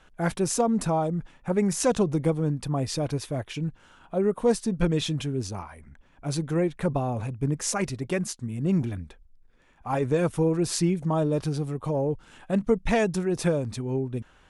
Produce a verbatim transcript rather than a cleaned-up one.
After some time, having settled the government to my satisfaction, I requested permission to resign, as a great cabal had been excited against me in England. I therefore received my letters of recall, and prepared to return to Old England.